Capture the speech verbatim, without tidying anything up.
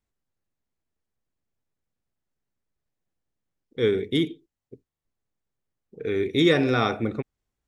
Ừ, ý ừ, ý anh là mình không